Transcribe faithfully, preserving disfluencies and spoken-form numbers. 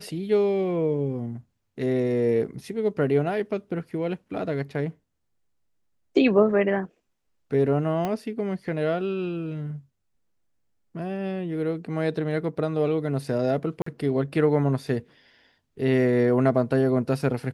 sí, yo eh, sí me compraría un iPad, pero es que igual es plata, ¿cachai? Sí, pues, ¿verdad? Pero no, así como en general, eh, yo creo que me voy a terminar comprando algo que no sea de Apple porque igual quiero como, no sé, eh, una pantalla con tasa de refresco